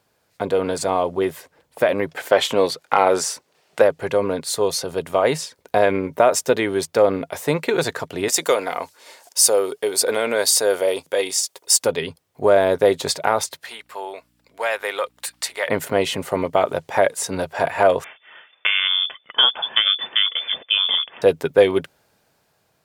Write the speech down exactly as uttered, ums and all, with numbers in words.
and owners are with veterinary professionals as their predominant source of advice. Um, that study was done, I think it was a couple of years ago now. So it was an owner survey-based study where they just asked people where they looked to get information from about their pets and their pet health. Said that they would